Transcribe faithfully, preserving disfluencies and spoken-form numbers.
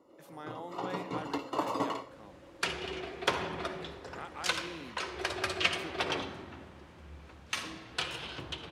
if my own way, I regret the outcome. I, I need